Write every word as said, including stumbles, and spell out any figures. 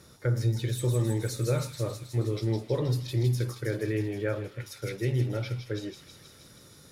Как заинтересованные государства мы должны упорно стремиться к преодолению явных расхождений в наших позициях.